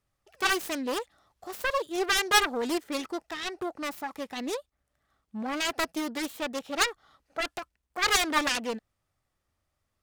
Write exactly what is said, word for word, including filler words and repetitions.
टाइसनले कसरी इभान्डर होलीफिल्डको कान टोक्न सकेका नि? मलाई त त्यो दृश्य देखेर पटक्क राम्रो लागेन।